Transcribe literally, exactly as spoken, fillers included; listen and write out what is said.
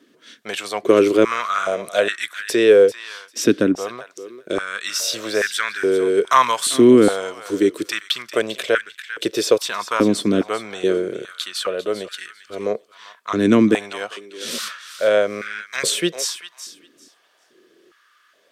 Mais je vous encourage vraiment à aller écouter euh, cet album. Euh, et si vous avez besoin de un morceau, euh, vous pouvez écouter Pink Pony Club, qui était sorti un peu avant son album, mais euh, qui est sur l'album et qui est vraiment un énorme banger. Euh, ensuite,